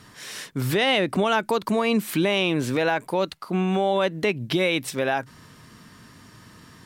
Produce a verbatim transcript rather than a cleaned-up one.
וכמו להקות כמו In Flames, ולהקות כמו The Gates, ולהקות